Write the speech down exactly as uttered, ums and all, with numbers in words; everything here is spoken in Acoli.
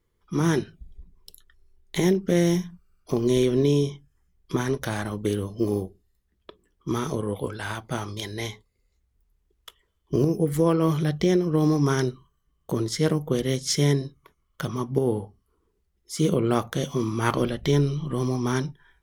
Man en pe ongeo ni man kare obedo ngur ma oruko lar pa mine. Ngur obwolo latin romo man kun cito kwede cen ka mabor ci olokke omako latin romo man